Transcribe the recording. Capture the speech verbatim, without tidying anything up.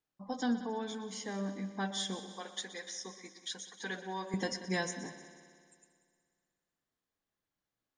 A potem położył się i patrzył uporczywie w sufit, przez który było widać gwiazdy.